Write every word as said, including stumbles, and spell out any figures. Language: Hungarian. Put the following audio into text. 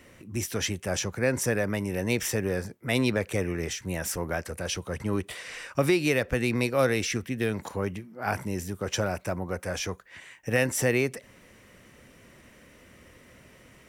biztosítások rendszere, mennyire népszerű ez, mennyibe kerül és milyen szolgáltatásokat nyújt. A végére pedig még arra is jut időnk, hogy átnézzük a családtámogatások rendszerét.